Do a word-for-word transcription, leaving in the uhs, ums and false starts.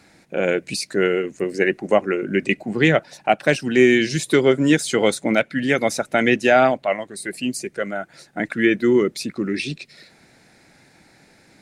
Euh, puisque vous allez pouvoir le, le découvrir. Après, je voulais juste revenir sur ce qu'on a pu lire dans certains médias en parlant que ce film, c'est comme un, un Cluedo psychologique.